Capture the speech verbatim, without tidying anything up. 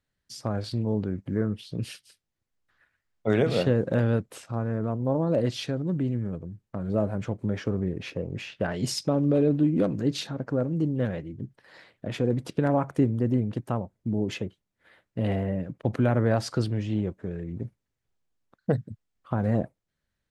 sayesinde oluyor biliyor musun? Öyle mi? Şey evet hani ben normalde Ed Sheeran'ı bilmiyordum. Hani zaten çok meşhur bir şeymiş. Yani ismen böyle duyuyorum da hiç şarkılarını dinlemediydim. Ya şöyle bir tipine baktım dediğim ki tamam bu şey eee, popüler beyaz kız müziği yapıyor dedim. Hani